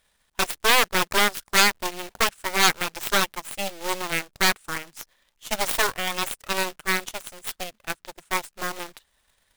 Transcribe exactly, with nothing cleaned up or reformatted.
Hysterical goes grappling and quite forgot my dislike of seeing women on platforms. She was so honest and unconscious and sweet after the first moment.